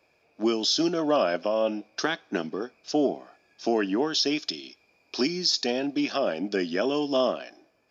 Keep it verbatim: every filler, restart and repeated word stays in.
will soon arrive on track number four. For your safety, please stand behind the yellow line.